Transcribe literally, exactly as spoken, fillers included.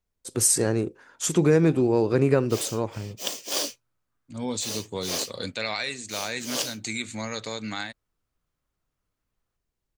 بس يعني صوته جامد واغانيه جامده بصراحه يعني. هو صوته كويس. اه انت لو عايز لو عايز مثلا تيجي في مرة تقعد معايا.